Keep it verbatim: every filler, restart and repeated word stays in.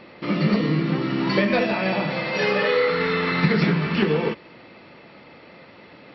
맨날 나야. 그래서 웃겨.